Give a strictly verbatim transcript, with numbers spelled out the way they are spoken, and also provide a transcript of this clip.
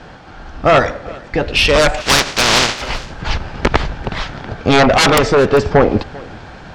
Alright, got the shaft right down. And obviously at this point in time,